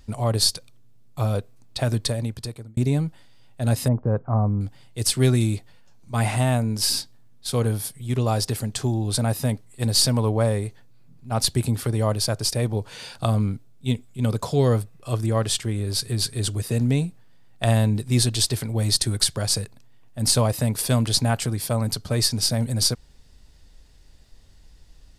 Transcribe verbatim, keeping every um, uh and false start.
an artist uh, tethered to any particular medium. And I think that um, it's really my hands sort of utilize different tools. And I think in a similar way, not speaking for the artists at this table, um, you, you know, the core of, of the artistry is, is, is within me. And these are just different ways to express it. And so I think film just naturally fell into place in the same, in a